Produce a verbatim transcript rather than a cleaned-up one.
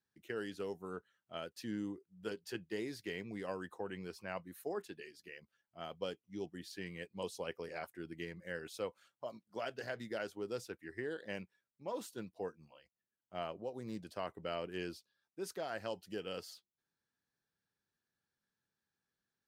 carries over uh, to the today's game. We are recording this now before today's game, uh, but you'll be seeing it most likely after the game airs. So I'm glad to have you guys with us if you're here. And most importantly, uh, what we need to talk about is this guy helped get us